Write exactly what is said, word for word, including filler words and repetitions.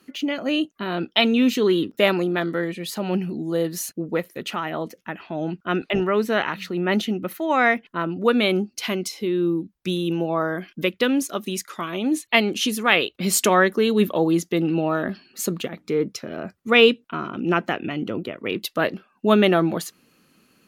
unfortunately. Um, and usually family members or someone who lives with the child at home. Um, and Rosa actually mentioned before, um, women tend to be more victims of these crimes. And she's right. Historically, we've always been more subjected to rape. Um, not that men don't get raped, but women are more